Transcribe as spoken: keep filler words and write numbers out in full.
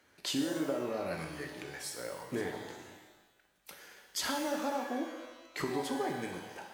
기회를 달라라는 얘기를 했어요. 네. 참여하라고 교도소가 있는 겁니다.